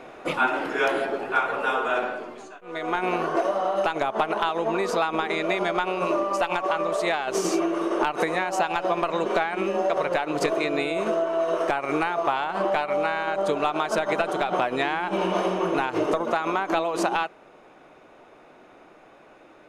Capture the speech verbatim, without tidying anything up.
Memang tanggapan alumni selama ini memang sangat antusias, artinya sangat memerlukan keberadaan masjid ini. Karena apa? Karena jumlah massa kita juga banyak. Nah, terutama kalau saat